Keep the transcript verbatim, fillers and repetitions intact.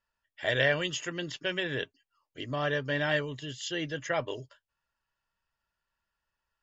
Had our instruments permitted it, we might have been able to see the trouble.